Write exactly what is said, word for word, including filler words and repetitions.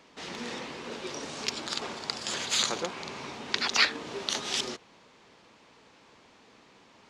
가자. 가자.